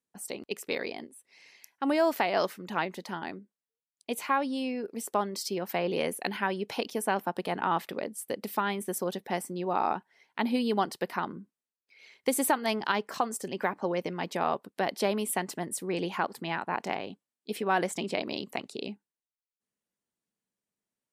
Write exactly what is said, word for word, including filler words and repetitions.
experience. And we all fail from time to time. It's how you respond to your failures and how you pick yourself up again afterwards that defines the sort of person you are and who you want to become. This is something I constantly grapple with in my job, but Jamie's sentiments really helped me out that day. If you are listening, Jamie, thank you.